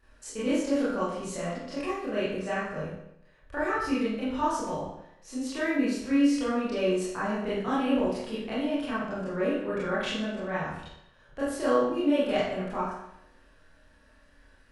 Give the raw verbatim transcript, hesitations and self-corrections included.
It is difficult, he said, to calculate exactly. Perhaps even impossible, since during these three stormy days I have been unable to keep any account of the rate or direction of the raft. But still, we may get an approximate.